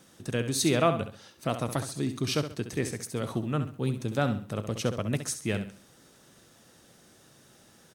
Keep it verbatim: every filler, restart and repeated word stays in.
reducerad för att han faktiskt gick och köpte trehundrasextio-versionen och inte väntade på att köpa Next Gen.